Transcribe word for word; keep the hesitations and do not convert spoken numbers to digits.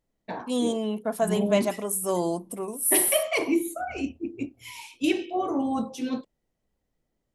Tá, eu. Sim, pra fazer inveja Muito. pros outros. É isso aí. E por último,